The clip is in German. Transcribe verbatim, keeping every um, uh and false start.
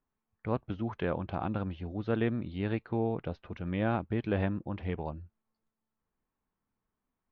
Dort besuchte er unter anderem Jerusalem, Jericho, das Tote Meer, Bethlehem und Hebron.